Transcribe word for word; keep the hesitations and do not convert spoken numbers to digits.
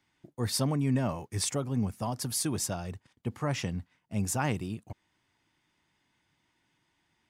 or someone you know is struggling with thoughts of suicide, depression, anxiety, or